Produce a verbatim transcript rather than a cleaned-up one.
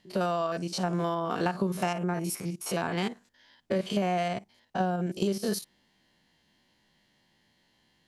to, diciamo, la conferma d'iscrizione perché ehm, io sto